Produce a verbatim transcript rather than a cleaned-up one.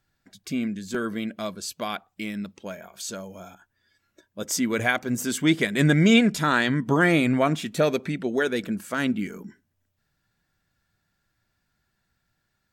team deserving of a spot in the playoffs. So uh, let's see what happens this weekend. In the meantime, Brain, why don't you tell the people where they can find you?